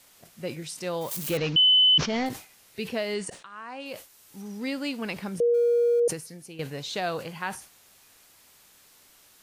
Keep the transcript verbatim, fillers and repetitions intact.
that you're still getting content, because I really, when it comes to consistency of the show, it has